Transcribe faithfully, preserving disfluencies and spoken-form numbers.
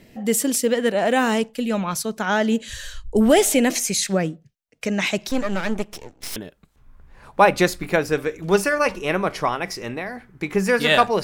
بدي سلسة بقدر أقراها هيك كل يوم على صوت عالي وواسي نفسي شوي. كنا حاكين إنه عندك Why? Just because of it? Was there like animatronics in there? Because there's yeah. a couple of